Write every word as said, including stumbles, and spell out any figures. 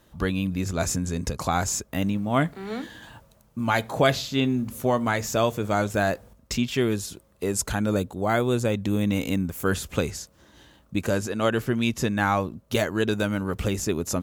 bringing these lessons into class anymore. Mm-hmm. My question for myself, if I was that teacher, is is kind of like, why was I doing it in the first place? Because in order for me to now get rid of them and replace it with something